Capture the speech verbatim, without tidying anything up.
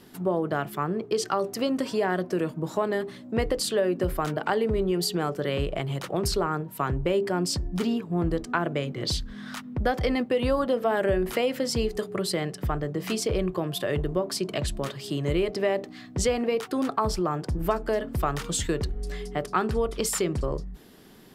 De bouw daarvan is al twintig jaar terug begonnen met het sluiten van de aluminiumsmelterij en het ontslaan van bijkans driehonderd arbeiders. Dat in een periode waar ruim vijfenzeventig procent van de deviezeninkomsten uit de bauxietexport gegenereerd werd, zijn wij toen als land wakker van geschud. Het antwoord is simpel.